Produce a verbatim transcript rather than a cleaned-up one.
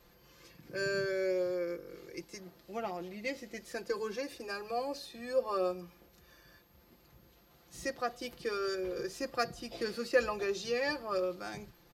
euh, était, voilà, l'idée c'était de s'interroger finalement sur euh, ces pratiques, euh, ces pratiques sociales langagières, euh, ben,